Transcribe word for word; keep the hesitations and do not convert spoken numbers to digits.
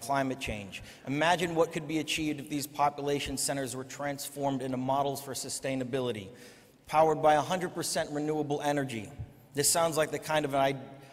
climate change. Imagine what could be achieved if these population centers were transformed into models for sustainability, powered by one hundred percent renewable energy. This sounds like the kind of an